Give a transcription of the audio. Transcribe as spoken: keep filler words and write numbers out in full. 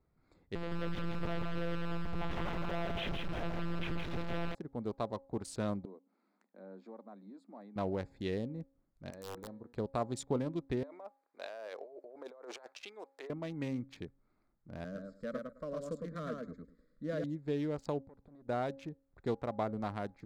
Quando eu estava cursando uh, jornalismo aí na U F N, né, eu lembro que eu estava escolhendo o tema, né, ou, ou melhor, eu já tinha o tema em mente, né, que era para falar sobre rádio. E aí veio essa oportunidade, porque eu trabalho na rádio